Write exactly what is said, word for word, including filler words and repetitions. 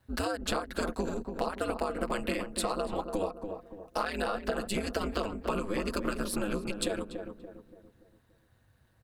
The జాట్కర్కు పాటలు పాడడం అంటే చాలా మక్కువ. ఆయన తన జీవితాంతం పలు వేదిక ప్రదర్శనలు ఇచ్చారు.